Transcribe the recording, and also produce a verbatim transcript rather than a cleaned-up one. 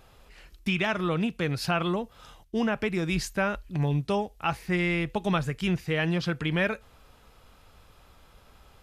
tirarlo ni pensarlo, una periodista montó hace poco más de quince años el primer